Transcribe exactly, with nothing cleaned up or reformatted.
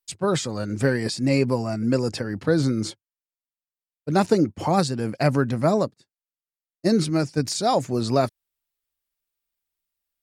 dispersal in various naval and military prisons. But nothing positive ever developed. Innsmouth itself was left